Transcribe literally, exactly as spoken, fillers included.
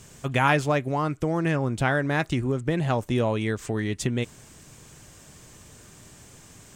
guys like Juan Thornhill and Tyrann Mathieu who have been healthy all year for you to make